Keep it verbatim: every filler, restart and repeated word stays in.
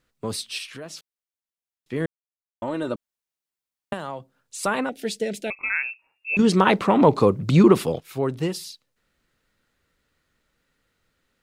most stressful experience going to the now, sign up for Stamps dot com. Use my promo code BEAUTIFUL for this